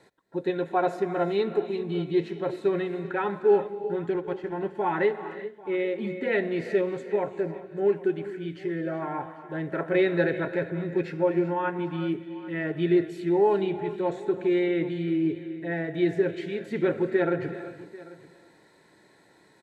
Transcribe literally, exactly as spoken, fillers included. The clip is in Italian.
potendo fare assembramento, quindi dieci persone in un campo non te lo facevano fare. E il tennis è uno sport molto difficile da, da intraprendere, perché comunque ci vogliono anni di, eh, di lezioni piuttosto che di, eh, di esercizi per poter giocare.